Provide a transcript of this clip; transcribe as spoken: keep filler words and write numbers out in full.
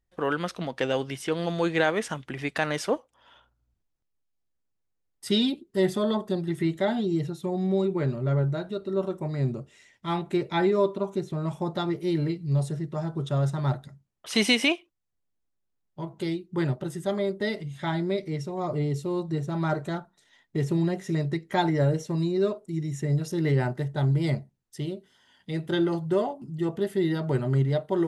problemas como que de audición no muy graves amplifican eso. Sí, eso lo amplifican y esos son muy buenos. La verdad, yo te los recomiendo. Aunque hay otros que son los J B L, no sé si tú has escuchado esa marca. Sí, sí, sí. Ok, bueno, precisamente Jaime, esos, esos de esa marca es una excelente calidad de sonido y diseños elegantes también, ¿sí? Entre los dos, yo preferiría, bueno, me iría por